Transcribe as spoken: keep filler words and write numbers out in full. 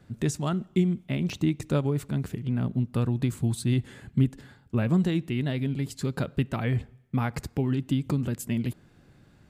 Das waren im Einstieg der Wolfgang Fellner und der Rudi Fussi mit leibernden Ideen eigentlich zur Kapitalmarktpolitik und letztendlich